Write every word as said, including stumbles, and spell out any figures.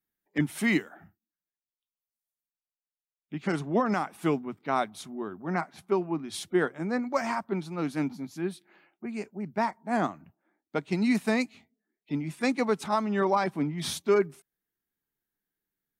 in fear. Because we're not filled with God's word. We're not filled with His Spirit. And then what happens in those instances? We get we back down. But can you think, can you think of a time in your life when you stood